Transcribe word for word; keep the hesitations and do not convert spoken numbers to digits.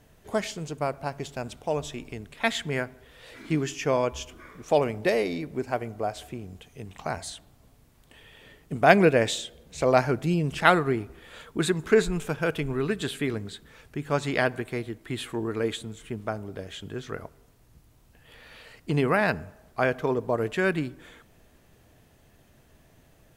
Questions about Pakistan's policy in Kashmir, he was charged the following day with having blasphemed in class. In Bangladesh, Salahuddin Chowdhury was imprisoned for hurting religious feelings because he advocated peaceful relations between Bangladesh and Israel. In Iran, Ayatollah Borujerdi